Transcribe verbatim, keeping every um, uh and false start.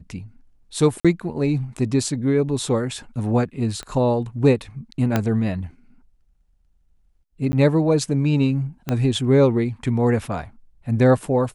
so frequently the disagreeable source of what is called wit in other men. It never was the meaning of his raillery to mortify, and therefore